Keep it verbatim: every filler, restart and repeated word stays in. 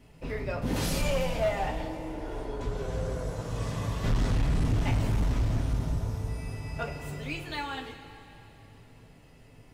Here we go. Yeah. Okay. Okay, so the reason I wanted to